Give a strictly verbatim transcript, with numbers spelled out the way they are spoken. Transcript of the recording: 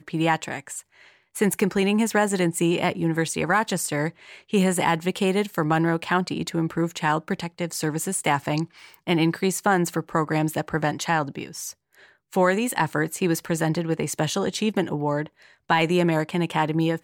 pediatrics. Since completing his residency at University of Rochester, he has advocated for Monroe County to improve Child Protective Services staffing and increase funds for programs that prevent child abuse. For these efforts, he was presented with a Special Achievement Award by the American Academy of